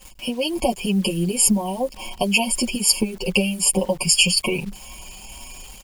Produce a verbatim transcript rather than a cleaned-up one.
He winked at him gaily, smiled, and rested his foot against the orchestra screen.